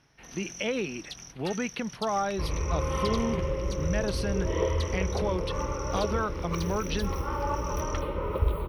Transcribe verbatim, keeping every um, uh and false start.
The aid will be comprised of food, medicine, and, quote, other emergent